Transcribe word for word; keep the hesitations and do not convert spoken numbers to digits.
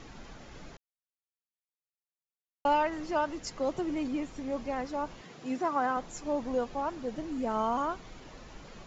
Şu anda çikolata bile yiyesim yok yani şu an insan hayatı sorguluyor falan dedim ya.